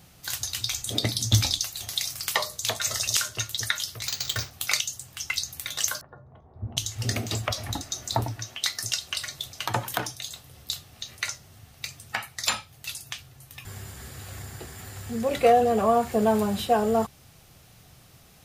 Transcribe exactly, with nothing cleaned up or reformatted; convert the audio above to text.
Bulkeena waa kana ma sha Allah.